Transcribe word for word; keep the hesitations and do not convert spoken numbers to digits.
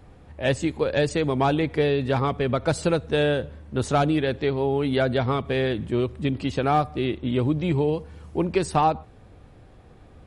ऐसी को ऐसे ममालिक जहाँ पे बकसरत नसरानी रहते हो या जहाँ पे जो जिनकी शनाख्त यहूदी हो, उनके साथ